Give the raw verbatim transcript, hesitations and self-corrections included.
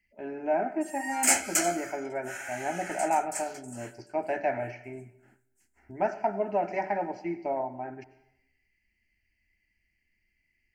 الأماكن السياحية هناك مش غالية، خلي بالك، يعني عندك القلعة مثلا التذكرة بتاعتها بعشرين. المتحف برضه هتلاقي حاجة بسيطة، ما مش